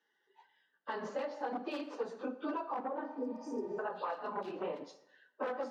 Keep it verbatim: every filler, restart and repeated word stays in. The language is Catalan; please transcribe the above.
En certs sentits, s'estructura com una sintaxi adequada de moviments, però que